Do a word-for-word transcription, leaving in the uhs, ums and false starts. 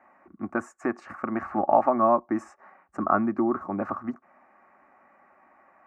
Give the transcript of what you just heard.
Und das zieht sich für mich von Anfang an bis zum Ende durch und einfach weiter.